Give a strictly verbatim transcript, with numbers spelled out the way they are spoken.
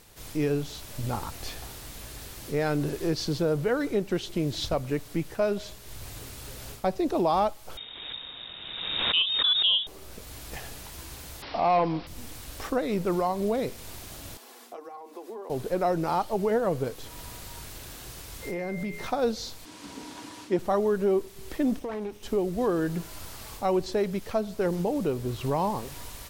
is not. And this is a very interesting subject because I think a lot um, pray the wrong way around the world and are not aware of it. And because if I were to pinpoint it to a word, I would say because their motive is wrong.